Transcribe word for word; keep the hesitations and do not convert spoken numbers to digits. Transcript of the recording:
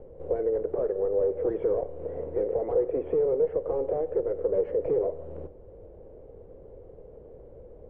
Landing and departing runway three zero. Inform A T C on initial contact of information Kilo.